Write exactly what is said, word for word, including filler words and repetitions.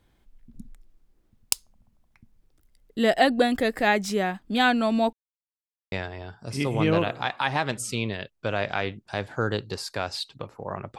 Le egbenkekea miano mo. Yeah, yeah, that's the one that I, I haven't seen it, but I, I I've heard it discussed before on a